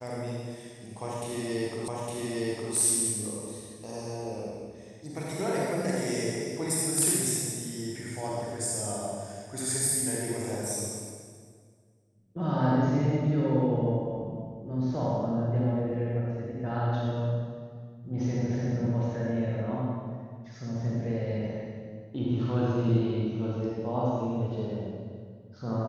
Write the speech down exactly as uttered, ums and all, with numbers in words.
in qualche, qualche consiglio. Eh, in particolare, quando è che in quali situazioni senti più forte questa, questo senso di inadeguatezza? Ma ad esempio, non so, quando andiamo a vedere le partite di calcio mi sento sempre un po' straniero, no? Ci sono sempre i tifosi, i tifosi dei posti, io invece sono